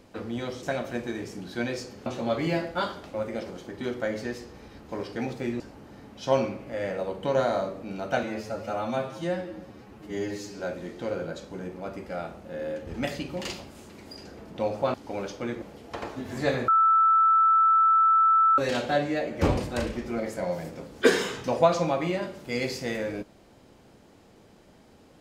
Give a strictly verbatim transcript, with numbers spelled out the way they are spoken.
Los míos están al frente de instituciones como había a problemáticas de los respectivos países con los que hemos tenido. Son eh, la doctora Natalia Saltalamacchia, que es la directora de la Escuela Diplomática eh, de México, don Juan, como la Escuela precisamente de Natalia, y que vamos a dar el título en este momento. Don Juan Somavía, que es el